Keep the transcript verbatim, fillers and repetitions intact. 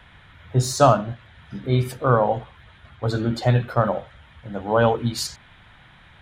His son, the eighth Earl, was a lieutenant-colonel in the Royal East.